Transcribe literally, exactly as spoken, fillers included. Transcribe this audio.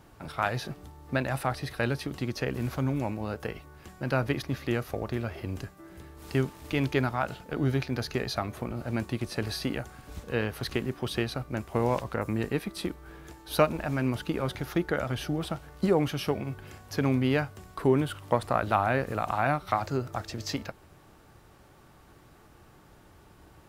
rejse. Man er faktisk relativt digital inden for nogle områder i dag, men der er væsentligt flere fordele at hente. Det er jo en generel udvikling, der sker i samfundet, at man digitaliserer øh, forskellige processer. Man prøver at gøre dem mere effektive, sådan at man måske også kan frigøre ressourcer i organisationen til nogle mere kunde-leje- eller ejerrettede aktiviteter.